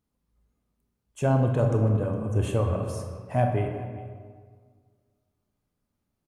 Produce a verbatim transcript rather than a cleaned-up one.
John looked out the window of the show house, happy.